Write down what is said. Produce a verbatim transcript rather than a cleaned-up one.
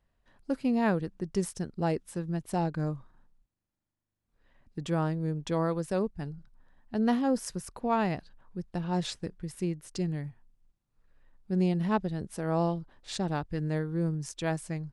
looking out at the distant lights of Mezzago. The drawing-room door was open, and the house was quiet with the hush that precedes dinner, when the inhabitants are all shut up in their rooms dressing.